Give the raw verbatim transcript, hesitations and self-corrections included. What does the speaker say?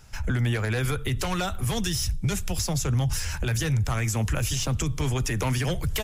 Le meilleur élève étant la Vendée, neuf pour cent seulement. La Vienne, par exemple, affiche un taux de pauvreté d'environ